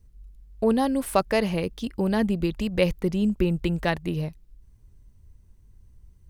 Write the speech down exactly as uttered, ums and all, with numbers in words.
ਉਨ੍ਹਾਂ ਨੂੰ ਫ਼ਖ਼ਰ ਹੈ ਕੀ ਉਨ੍ਹਾਂ ਦੀ ਬੇਟੀ ਬਿਹਤਰੀਨ ਪੇਂਟਿੰਗ ਕਰਦੀ ਹੈ।